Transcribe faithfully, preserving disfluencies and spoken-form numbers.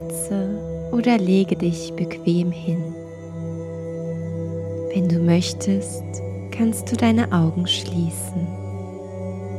Sitze oder lege dich bequem hin. Wenn du möchtest, kannst du deine Augen schließen.